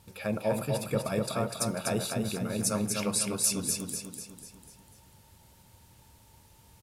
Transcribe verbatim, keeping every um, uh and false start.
kein aufrichtiger Beitrag zum Erreichen gemeinsam beschlossener Ziele.